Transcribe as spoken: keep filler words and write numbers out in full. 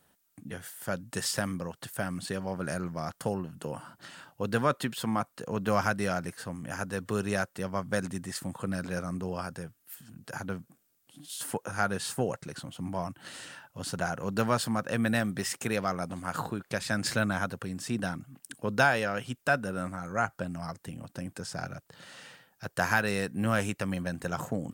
jag är född december åttiofem, så jag var väl elva tolv då. Och det var typ som att, och då hade jag liksom, jag hade börjat, jag var väldigt dysfunktionell redan då, hade, hade, hade svårt liksom som barn och sådär. Och det var som att Eminem beskrev alla de här sjuka känslorna jag hade på insidan. Och där jag hittade den här rappen och allting och tänkte så här att, att det här är, nu har jag hittat min ventilation.